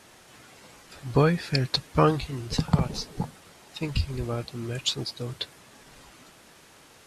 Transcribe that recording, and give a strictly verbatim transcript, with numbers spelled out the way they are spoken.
The boy felt a pang in his heart, thinking about the merchant's daughter.